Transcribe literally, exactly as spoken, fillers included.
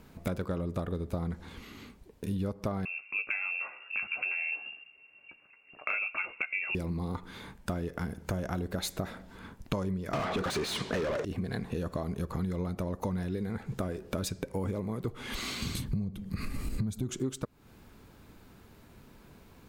tai tekoälyllä tarkoitetaan jotain ohjelmaa tai, tai älykästä toimijaa, joka siis ei ole ihminen ja joka on, joka on jollain tavalla koneellinen tai, tai sitten ohjelmoitu. Mut yksi, yksi